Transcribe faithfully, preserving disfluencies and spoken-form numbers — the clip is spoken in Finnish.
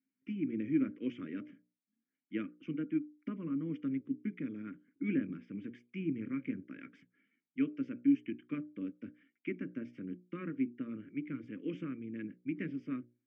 tiimiin ne hyvät osaajat. Ja sun täytyy tavallaan nousta niin kuin pykälää ylemmäs semmoiseksi tiimirakentajaksi, jotta sä pystyt katsoa, että ketä tässä nyt tarvitaan, mikä on se osaaminen, miten sä saat